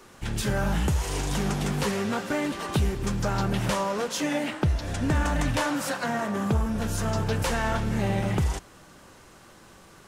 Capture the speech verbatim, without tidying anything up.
나를 감싸 안은 혼돈속을 탐해